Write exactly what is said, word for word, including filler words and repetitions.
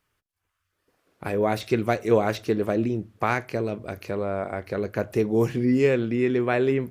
Aí eu acho que ele vai, eu acho que ele vai limpar aquela, aquela, aquela categoria ali, ele vai limpar